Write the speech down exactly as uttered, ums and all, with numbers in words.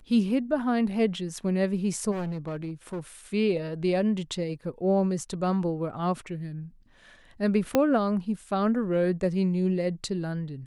He hid behind hedges whenever he saw anybody, for fear the undertaker or Mister Bumble were after him, and before long he found a road that he knew led to London.